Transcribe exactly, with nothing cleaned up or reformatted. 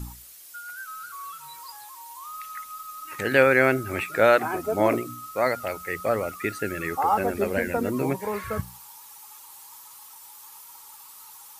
Hello everyone, नमस्कार, good morning. स्वागत है आपका एक और बार फिर से मेरे यूट्यूब चैनल नवराइडर नंदू में।